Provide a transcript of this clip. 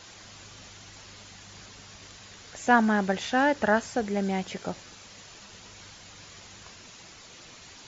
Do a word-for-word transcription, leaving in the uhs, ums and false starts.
самая большая трасса для мячиков